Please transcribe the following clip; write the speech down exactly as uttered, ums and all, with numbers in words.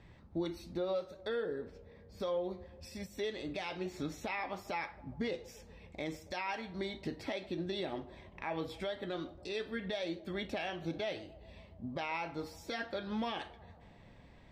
which does herbs. So she said and got me some soursop bits and started me to taking them. I was drinking them every day, three times a day. By the second month,